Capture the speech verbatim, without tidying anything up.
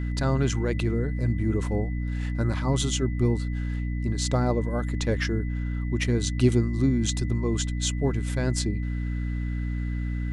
Town is regular and beautiful, and the houses are built in a style of architecture which has given Luz to the most sportive fancy.